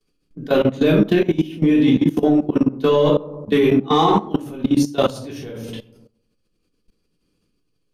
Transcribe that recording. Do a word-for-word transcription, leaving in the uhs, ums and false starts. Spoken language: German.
Dann klemmte ich mir die Lieferung unter den Arm und verließ das Geschäft.